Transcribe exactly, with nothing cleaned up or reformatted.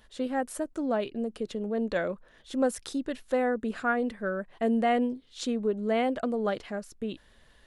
She had set the light in the kitchen window. She must keep it fair behind her, and then she would land on the lighthouse beach.